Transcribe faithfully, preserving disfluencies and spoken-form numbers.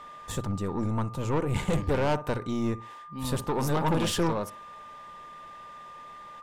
Все там делал, и монтажер, и оператор, и все, что он, он решил...